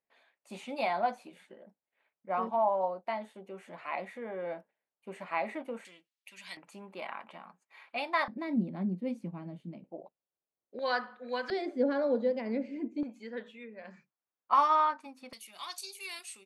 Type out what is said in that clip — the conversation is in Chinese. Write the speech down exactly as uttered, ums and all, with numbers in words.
几十年了其实，然后但是就是还是就是还是就是就是很经典啊这样子。哎，那那你呢？你最喜欢的是哪部？我我最喜欢的，我觉得感觉是《进击的巨人》啊，《进击的巨人》啊，《进击的巨人》属于